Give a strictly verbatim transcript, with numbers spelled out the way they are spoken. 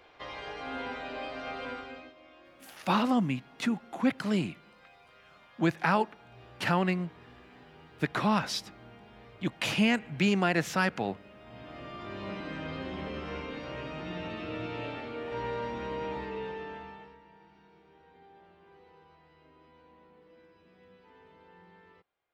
follow me too quickly without counting the cost. You can't be my disciple